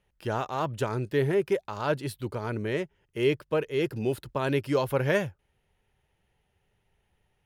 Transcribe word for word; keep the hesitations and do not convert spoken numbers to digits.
کیا آپ جانتے ہیں کہ آج اس دکان میں ایک پر ایک مفت پانے کی آفر ہے؟